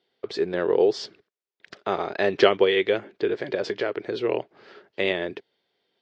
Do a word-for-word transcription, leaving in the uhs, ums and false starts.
in their roles. Uh, and John Boyega did a fantastic job in his role. And